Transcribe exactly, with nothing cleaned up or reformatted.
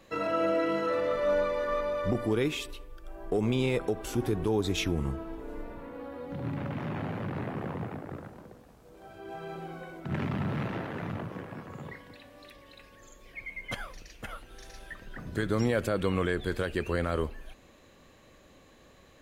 București, o mie opt sute douăzeci și unu. Pe domnia ta, domnule Petrache Poenaru,